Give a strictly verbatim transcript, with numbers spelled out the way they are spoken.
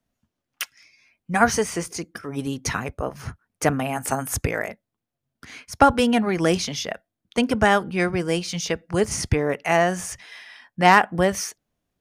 narcissistic, greedy type of demands on spirit. It's about being in a relationship. Think about your relationship with spirit as that with